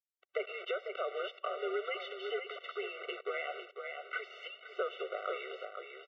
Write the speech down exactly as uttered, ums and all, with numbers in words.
It just published on the relationship between a brand and brand perceived social values.